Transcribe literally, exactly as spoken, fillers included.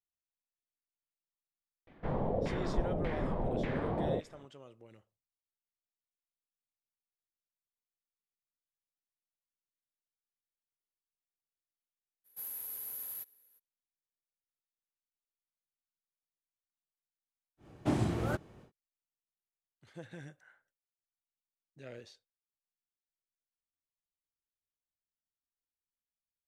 Sí, sí, lo he probado, pero seguro que ahí está mucho más bueno. Ya ves.